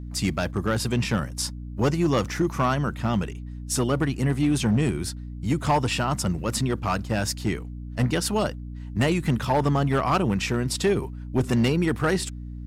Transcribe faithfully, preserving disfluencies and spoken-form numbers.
To you by Progressive Insurance. Whether you love true crime or comedy, celebrity interviews or news, you call the shots on what's in your podcast queue. And guess what? Now you can call them on your auto insurance too with the Name Your Price